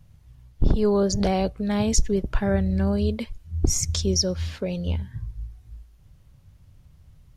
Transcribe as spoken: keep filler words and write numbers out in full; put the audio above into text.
He was diagnosed with paranoid schizophrenia.